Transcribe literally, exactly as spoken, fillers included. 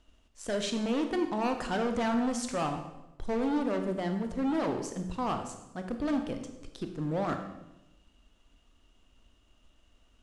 So she made them all cuddle down in a straw, pulling it over them with her nose and paws like a blanket to keep them warm.